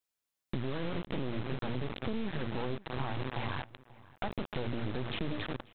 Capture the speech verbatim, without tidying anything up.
During the series, I'm the King, her voice, part of my heart. Episode number two twenty.